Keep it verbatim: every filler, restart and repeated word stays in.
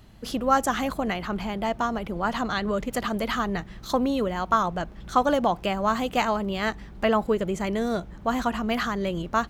คิดว่าจะให้คนไหนทำแทนได้ป้าหมายถึงว่าทำอาร์ตเวิร์กที่จะทำได้ทันน่ะเขามีอยู่แล้วเปล่าแบบเขาก็เลยบอกแกว่าให้แกเอาอันเนี้ยไปลองคุยกับดีไซเนอร์ว่าให้เขาทำให้ทันอะไรอย่างงี้ป่ะ